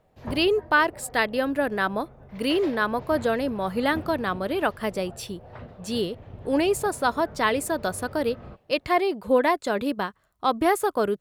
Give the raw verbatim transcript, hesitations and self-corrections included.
Green park ଷ୍ଟାଡିୟମର ନାମ green ନାମକ ଜଣେ ମହିଳାଙ୍କ ନାମରେ ରଖାଯାଇଛି, ଯିଏ ଉଣେଇଶଶହ ଚାଳିଶ ଦଶକରେ ଏଠାରେ ଘୋଡ଼ା ଚଢ଼ିବା ଅଭ୍ୟାସ କରୁ ।